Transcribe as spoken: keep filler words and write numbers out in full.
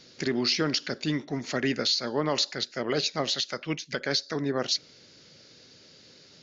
Atribucions que tinc conferides segons els que estableixen els estatuts d'aquesta universitat.